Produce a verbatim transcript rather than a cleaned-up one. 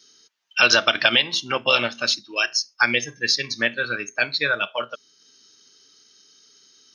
Els aparcaments no poden estar situats a més de tres-cents metres de distància de la porta principal.